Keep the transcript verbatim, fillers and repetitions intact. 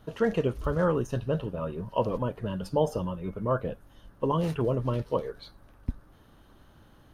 A trinket of primarily sentimental value, although it might command a small sum on the open market, belonging to one of my employers.